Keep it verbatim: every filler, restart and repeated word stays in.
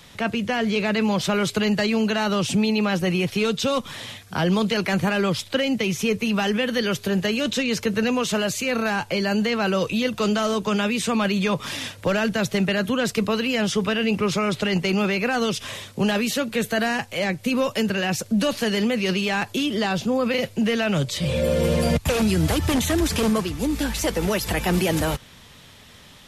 Capital llegaremos a los treinta y un grados, mínimas de dieciocho, Almonte alcanzará los treinta y siete y Valverde los treinta y ocho, y es que tenemos a la Sierra, el Andévalo y el Condado con aviso amarillo por altas temperaturas que podrían superar incluso los treinta y nueve grados, un aviso que estará activo entre las doce del mediodía y las nueve de la noche. En Hyundai pensamos que el movimiento se demuestra cambiando.